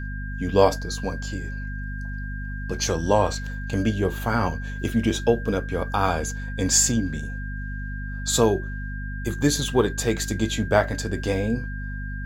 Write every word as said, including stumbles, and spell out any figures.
you lost this one kid. But your loss can be your found if you just open up your eyes and see me. So if this is what it takes to get you back into the game,